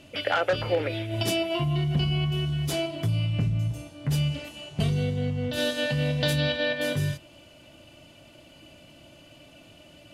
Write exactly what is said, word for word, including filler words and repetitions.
Ist aber komisch.